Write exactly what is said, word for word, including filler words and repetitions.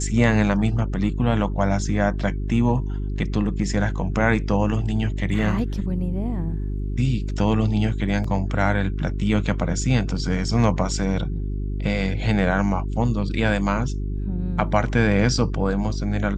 aparecían en la misma película, lo cual hacía atractivo que tú lo quisieras comprar y todos los niños querían. Ay, qué buena idea. Sí, todos los niños querían comprar el platillo que aparecía, entonces eso nos va a hacer eh, generar más fondos y además, mm. aparte de eso, podemos tener